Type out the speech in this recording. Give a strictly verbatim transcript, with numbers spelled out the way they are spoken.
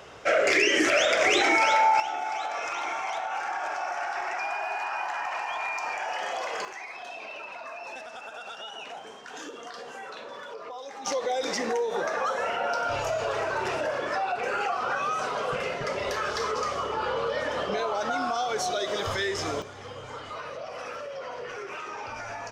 Jogar ele de novo. Meu, animal isso daí que ele fez, mano.